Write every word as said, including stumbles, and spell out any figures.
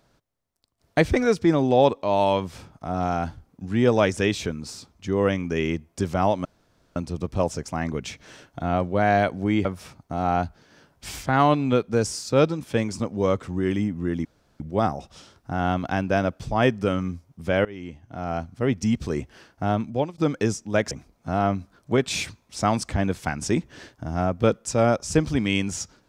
I think there's been a lot of uh, realizations during the development of the Perl six language, uh, where we have uh, found that there's certain things that work really, really well, um, and then applied them very, uh, very deeply. Um, one of them is lexing, um, which sounds kind of fancy, uh, but uh, simply means